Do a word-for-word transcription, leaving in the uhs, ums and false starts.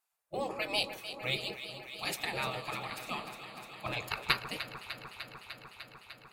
Un remix fue estrenado en colaboración con el cantante